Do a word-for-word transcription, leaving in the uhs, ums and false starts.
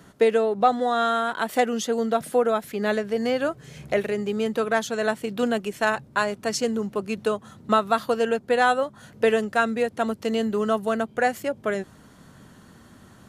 pero vamos a hacer un segundo aforo a finales de enero. El rendimiento graso de la aceituna quizás está siendo un poquito más bajo de lo esperado, pero en cambio estamos teniendo unos buenos precios por el...